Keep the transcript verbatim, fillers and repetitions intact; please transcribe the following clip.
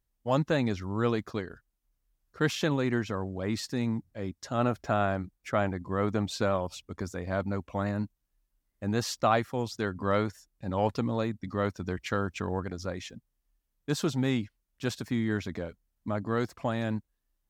one thing is really clear. Christian leaders are wasting a ton of time trying to grow themselves because they have no plan, and this stifles their growth and ultimately the growth of their church or organization. This was me just a few years ago. My growth plan